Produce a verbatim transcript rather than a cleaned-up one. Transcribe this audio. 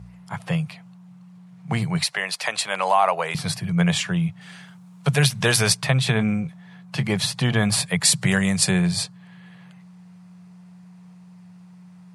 I think. We, we experience tension in a lot of ways in student ministry, but there's there's this tension to give students experiences